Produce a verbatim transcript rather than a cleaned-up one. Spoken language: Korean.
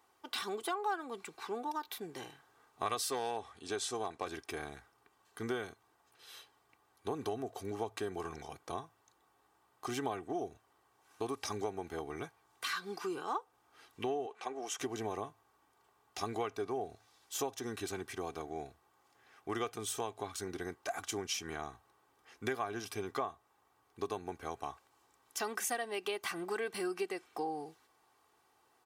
당구장 가는 건 좀 그런 것 같은데. 알았어. 이제 수업 안 빠질게. 근데 넌 너무 공부밖에 모르는 것 같다. 그러지 말고 너도 당구 한번 배워볼래? 당구요? 너 당구 우습게 보지 마라. 당구할 때도 수학적인 계산이 필요하다고. 우리 같은 수학과 학생들에겐 딱 좋은 취미야. 내가 알려줄 테니까 너도 한번 배워봐. 전 그 사람에게 당구를 배우게 됐고